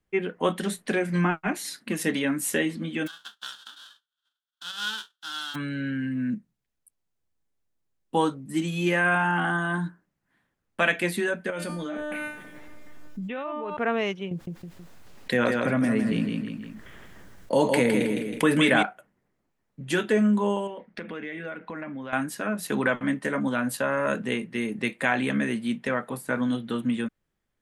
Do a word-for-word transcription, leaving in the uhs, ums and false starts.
otros tres más, que serían seis millones. Mm, podría... ¿Para qué ciudad te vas a mudar? Yo voy para Medellín. Te vas para Medellín. Ok, pues mira, yo tengo, te podría ayudar con la mudanza. Seguramente la mudanza de, de, de Cali a Medellín te va a costar unos dos millones.